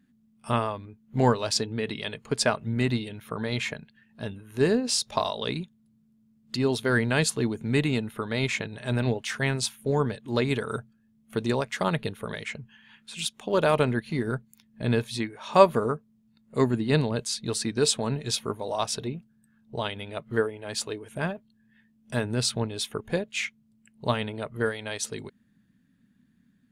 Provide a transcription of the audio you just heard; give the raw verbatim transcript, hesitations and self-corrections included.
um, more or less in MIDI, and it puts out MIDI information. And this poly deals very nicely with MIDI information, and then we'll transform it later for the electronic information. So just pull it out under here, and if you hover over the inlets, you'll see this one is for velocity, lining up very nicely with that, and this one is for pitch, lining up very nicely with